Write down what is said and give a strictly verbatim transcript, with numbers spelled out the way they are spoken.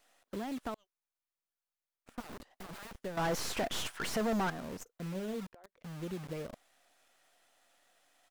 The land fell in front, and behind their eyes stretched for several miles a narrow, dark, and wooded vale.